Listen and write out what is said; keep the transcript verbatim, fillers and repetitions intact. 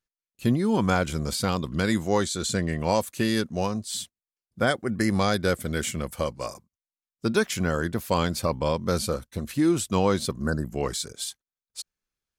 Can you imagine the sound of many voices singing off-key at once? That would be my definition of hubbub. The dictionary defines hubbub as a confused noise of many voices.